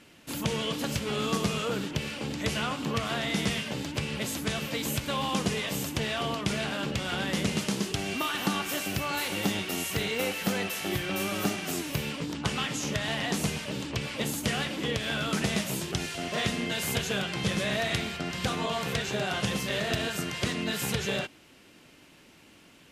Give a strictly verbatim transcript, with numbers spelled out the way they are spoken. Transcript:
Full tattooed, his own brain, his filthy story still remains. My heart is playing secret tunes, and my chest is still immune. It's indecision giving double vision. It is indecision.